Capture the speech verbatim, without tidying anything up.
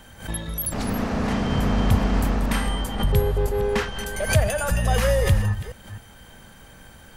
Get the hell out of my way!